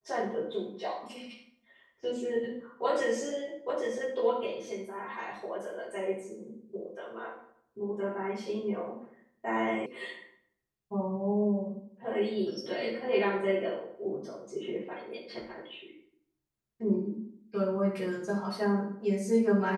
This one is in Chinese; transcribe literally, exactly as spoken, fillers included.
站得住脚。就是我只是我只是多给现在还活着的这一只母的嘛，母的白犀牛，在可以对，可以让这个物种继续繁衍下去。嗯，对，我也觉得这好像也是一个蛮